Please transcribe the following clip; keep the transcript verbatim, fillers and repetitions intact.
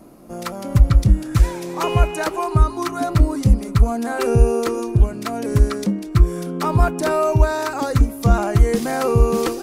I'ma tell my murwe mu yimi guanalo, guanale. I'ma tell where are you fire me oh.